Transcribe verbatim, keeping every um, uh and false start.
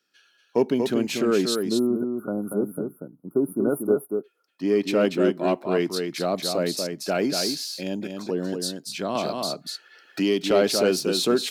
Hoping, Hoping to ensure, to ensure a smooth transition. In case you missed it, D H I Group, Group operates, operates job, job sites, sites, DICE, and, and clearance, clearance jobs. jobs. D H I, D H I says the search